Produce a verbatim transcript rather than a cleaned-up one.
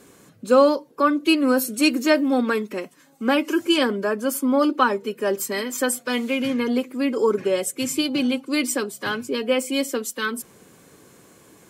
जो continuous zigzag moment है, matter के अंदर जो स्मॉल पार्टिकल्स हैं सस्पेंडेड इन ए लिक्विड और गैस, किसी भी लिक्विड सब्सटेंस या गैसीय सब्सटेंस